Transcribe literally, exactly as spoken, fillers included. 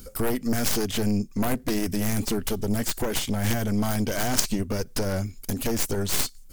great message and might be the answer to the next question I had in mind to ask you, but uh, in case there's